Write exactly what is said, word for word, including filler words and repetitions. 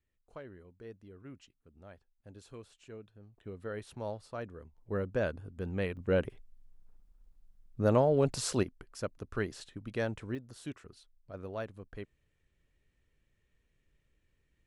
Kwairyō bade the Aruji good night, and his host showed him to a very small side room where a bed had been made ready. Then all went to sleep except the priest, who began to read the sutras by the light of a paper.